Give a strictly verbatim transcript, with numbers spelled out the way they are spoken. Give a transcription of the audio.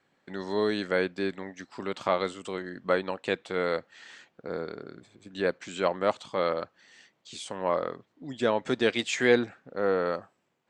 De nouveau, il va aider donc du coup l'autre à résoudre bah, une enquête euh, euh, liée à plusieurs meurtres euh, qui sont euh, où il y a un peu des rituels euh,